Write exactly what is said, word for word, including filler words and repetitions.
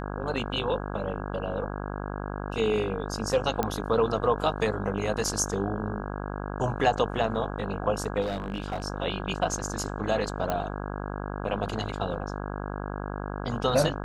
un aditivo para el taladro que se inserta como si fuera una broca, pero en realidad es este un, un plato plano en el cual se pegan lijas. Hay lijas este, circulares para, para máquinas lijadoras. Entonces, Claro.